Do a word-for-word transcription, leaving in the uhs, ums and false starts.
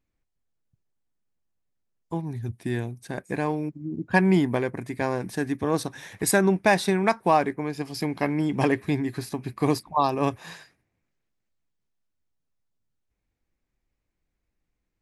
Oh mio Dio, cioè era un un cannibale praticamente, cioè tipo non lo so, essendo un pesce in un acquario è come se fosse un cannibale, quindi questo piccolo squalo.